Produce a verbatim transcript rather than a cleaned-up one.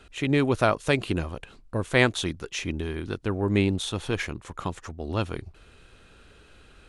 She knew without thinking of it, or fancied that she knew, that there were means sufficient for comfortable living.